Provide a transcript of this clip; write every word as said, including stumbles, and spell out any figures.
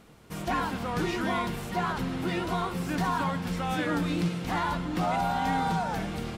Stop. This is our we dream. Won't stop. We won't this stop. This is our desire. Till we have more.